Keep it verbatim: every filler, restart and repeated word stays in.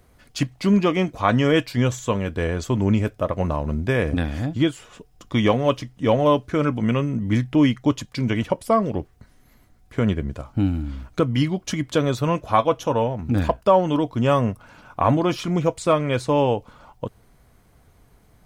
집중적인 관여의 중요성에 대해서 논의했다라고 나오는데 네. 이게 그 영어 영어 표현을 보면은 밀도 있고 집중적인 협상으로 표현이 됩니다. 음. 그러니까 미국 측 입장에서는 과거처럼 네. 탑다운으로 그냥 아무런 실무 협상에서